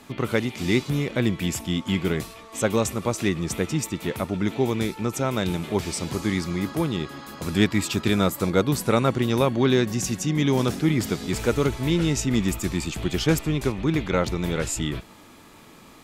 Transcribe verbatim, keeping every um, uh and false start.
проходить летние Олимпийские игры. Согласно последней статистике, опубликованной Национальным офисом по туризму Японии, в две тысячи тринадцатом году страна приняла более десяти миллионов туристов, из которых менее семидесяти тысяч путешественников были гражданами России.